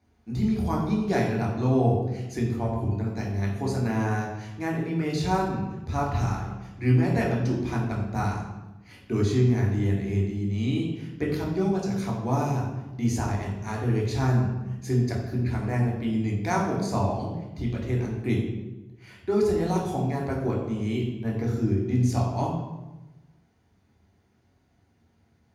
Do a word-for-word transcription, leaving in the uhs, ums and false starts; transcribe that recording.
ที่มีความยิ่งใหญ่ระดับโลกซึ่งครอบคลุมตั้งแต่งานโฆษณางานแอนิเมชันภาพถ่ายหรือแม้แต่บรรจุภัณฑ์ต่างๆโดยชื่องาน ดี แอนด์ เอ ดี นี้เป็นคำย่อมาจากคำว่า Design and Art Direction ซึ่งจัดขึ้นครั้งแรกในปี หนึ่งเก้าหกสอง ที่ประเทศอังกฤษโดยสัญลักษณ์ของงานประกวดนี้นั่นก็คือดินสอ